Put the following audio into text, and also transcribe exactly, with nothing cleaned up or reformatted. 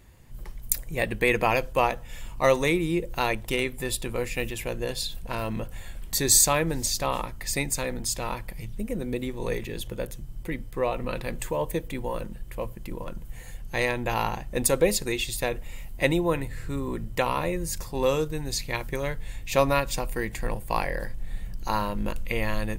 yeah, debate about it, but Our Lady uh, gave this devotion, I just read this, um, to Simon Stock, Saint Simon Stock, I think in the medieval ages, but that's a pretty broad amount of time, twelve fifty-one, twelve fifty-one. And, uh, and so basically she said, anyone who dies clothed in the scapular shall not suffer eternal fire. Um, and